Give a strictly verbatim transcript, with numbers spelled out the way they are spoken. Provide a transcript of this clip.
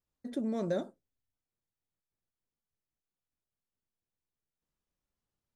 Tout le monde, hein?